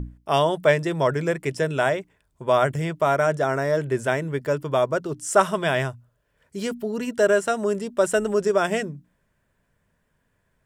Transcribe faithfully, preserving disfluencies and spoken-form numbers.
आउं पंहिंजे modular kitchen लाइ वाढे पारां ॼाणायल डिज़ाइन विकल्प बाबति उत्साह में आहियां। इहे पूरी तरह सां मुंहिंजी पसंदि मूजिबि आहिनि।